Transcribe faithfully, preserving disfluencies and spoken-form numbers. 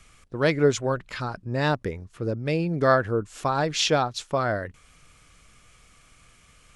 The regulars weren't caught napping, for the main guard heard five shots fired.